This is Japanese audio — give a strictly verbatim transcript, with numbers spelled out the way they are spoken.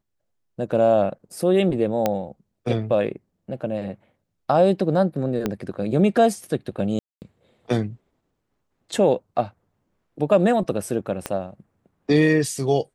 だから、そういう意味でも、うん、やっぱり、なんかね、ああいうとこなんてもんでるんだっけとか、読み返した時とかに、うん。超、あ、僕はメモとかするからさ、えー、すご。